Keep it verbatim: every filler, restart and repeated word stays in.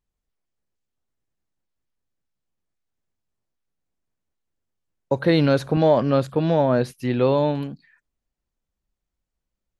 Ok, no es como, no es como estilo.